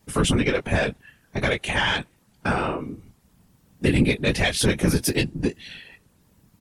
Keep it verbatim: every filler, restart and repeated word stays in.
first one to get a pet. I got a cat. Um, they didn't get attached to it because it's it.